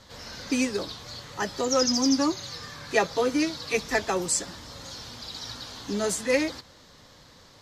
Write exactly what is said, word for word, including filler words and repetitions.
Pido a todo el mundo que apoye esta causa. Nos dé